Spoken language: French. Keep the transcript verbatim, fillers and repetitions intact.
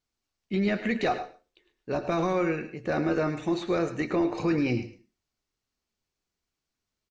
Il n'y a plus qu'à. La parole est à Madame Françoise Descamps-Crosnier.